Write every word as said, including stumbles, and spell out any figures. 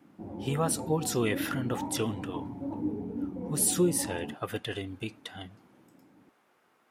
He was also a friend of John Doe, whose suicide affected him big time.